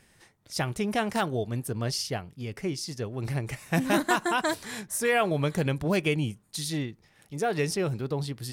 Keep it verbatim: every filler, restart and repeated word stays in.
想听看看我们怎么想，也可以试着问看看虽然我们可能不会给你，就是你知道人生有很多东西不是